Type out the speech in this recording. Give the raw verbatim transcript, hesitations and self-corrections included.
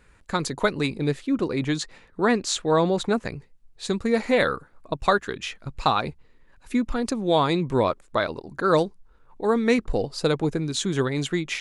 Consequently, in the feudal ages, rents were almost nothing. Simply a hare, a partridge, a pie, a few pints of wine brought by a little girl, or a maypole set up within the suzerain's reach.